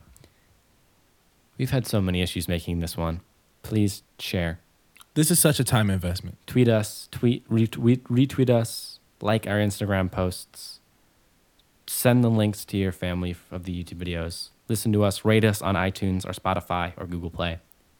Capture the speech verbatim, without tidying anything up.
We've had so many issues making this one. Please share. This is such a time investment. Tweet us, tweet, retweet, retweet us, like our Instagram posts, send the links to your family of the YouTube videos, listen to us, rate us on iTunes or Spotify or Google Play.